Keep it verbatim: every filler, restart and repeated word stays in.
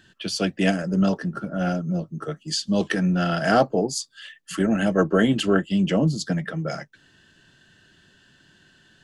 just like the the milk and uh, milk and cookies, milk and uh, apples. If we don't have our brains working, Jones is going to come back.